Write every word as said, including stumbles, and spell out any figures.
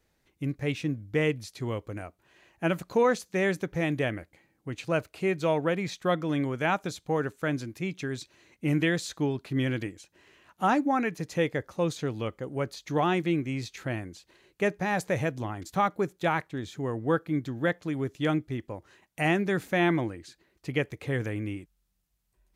inpatient beds to open up. And of course, there's the pandemic, which left kids already struggling without the support of friends and teachers in their school communities. I wanted to take a closer look at what's driving these trends, get past the headlines, talk with doctors who are working directly with young people and their families to get the care they need.